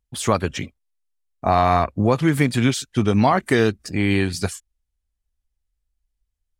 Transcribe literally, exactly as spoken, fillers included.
strategy. Uh, what we've introduced to the market is the